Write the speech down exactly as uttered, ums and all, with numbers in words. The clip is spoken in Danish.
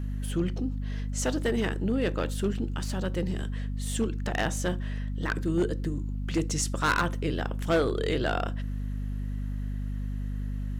sulten. Så er der den her, nu er jeg godt sulten, og så er der den her sult, der er så langt ude, at du bliver desperat, eller vred, eller